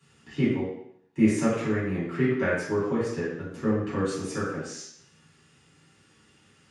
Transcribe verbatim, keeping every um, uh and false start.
People, these subterranean creek beds were hoisted and thrown towards the surface.